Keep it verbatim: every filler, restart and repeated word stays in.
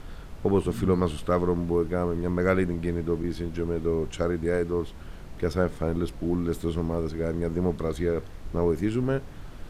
Όπως ο φίλος μας ο Σταύρο που έκαμε μια μεγάλη την κινητοποίηση και με το Charity Idols πιάσαμε φανέλες που όλες τις ομάδες έκαναν μια δημοπρασία να βοηθήσουμε.